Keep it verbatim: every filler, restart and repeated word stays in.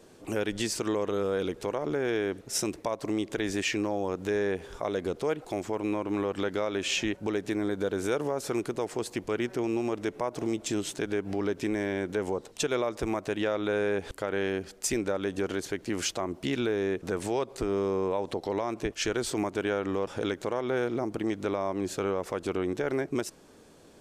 registrelor electorale. Sunt patru mii treizeci și nouă de alegători, conform normelor legale și buletinele de rezervă, astfel încât au fost tipărite un număr de patru mii cinci sute de buletine de vot. Celelalte materiale care țin de alegeri, respectiv ștampile de vot, autocolante și restul materialelor electorale, le-am primit de la Ministerul Afacerilor Interne.